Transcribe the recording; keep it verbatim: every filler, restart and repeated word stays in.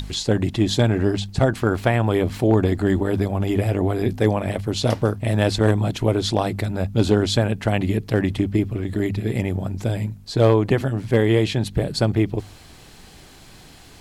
There's thirty-two senators. It's hard for a family of four to agree where they want to eat at or what they want to have for supper, and that's very much what it's like in the Missouri Senate, trying to get thirty-two people to agree to any one thing. So different variations. Some people